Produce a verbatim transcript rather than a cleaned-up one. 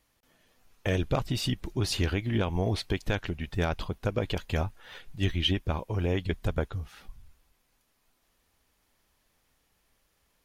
Elle participe aussi régulièrement aux spectacles du théâtre Tabakerka, dirigé par Oleg Tabakov.